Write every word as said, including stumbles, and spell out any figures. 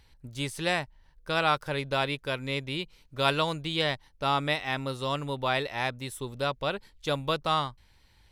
जिसलै घरा खरीदारी करने दी गल्ल होंदी ऐ तां में ऐमज़ान मोबाइल ऐप दी सुविधा पर चंभत आं।